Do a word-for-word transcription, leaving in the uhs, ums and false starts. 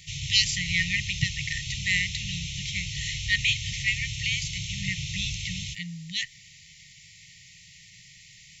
Yes, I have repeated the card too bad to know. Okay. Now name a favorite place that you have been to and what